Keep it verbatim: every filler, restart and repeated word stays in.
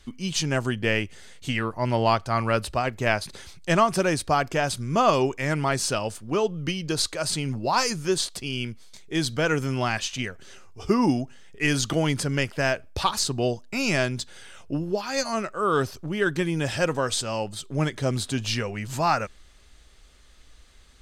each and every day here on the Locked On Reds podcast. And on today's podcast, Mo and myself will be discussing why this team is better than last year, who is going to make that possible, and why on earth we are getting ahead of ourselves when it comes to Joey Votto.